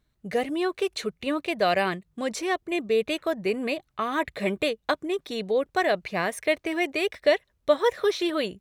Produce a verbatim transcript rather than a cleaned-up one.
गर्मियों की छुट्टियों के दौरान मुझे अपने बेटे को दिन में आठ घंटे अपने कीबोर्ड पर अभ्यास करते हुए देखकर बहुत खुशी हुई।